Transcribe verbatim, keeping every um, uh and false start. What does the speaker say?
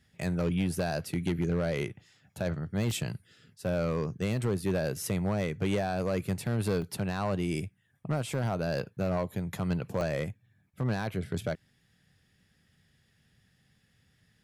and they'll use that to give you the right type of information. So the Androids do that the same way. But yeah, like in terms of tonality, I'm not sure how that, that all can come into play from an actor's perspective.